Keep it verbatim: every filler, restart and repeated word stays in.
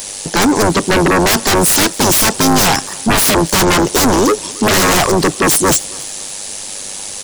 Untuk menggunakan satu-satunya mesin tanam ini ialah untuk bisnis